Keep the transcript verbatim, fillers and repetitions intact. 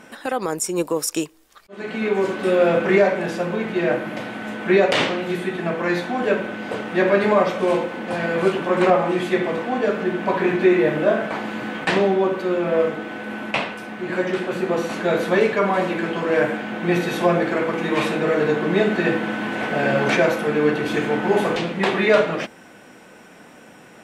Роман Синеговский. Такие вот э, приятные события, приятно, что они действительно происходят. Я понимаю, что э, в эту программу не все подходят по критериям, да. Но вот э, и хочу спасибо сказать своей команде, которая вместе с вами кропотливо собирали документы, э, участвовали в этих всех вопросах. Мне приятно, что